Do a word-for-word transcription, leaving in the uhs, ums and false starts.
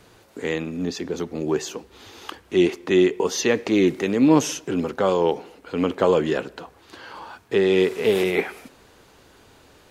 en ese caso con hueso. Este, o sea que tenemos el mercado, el mercado abierto. Eh, eh,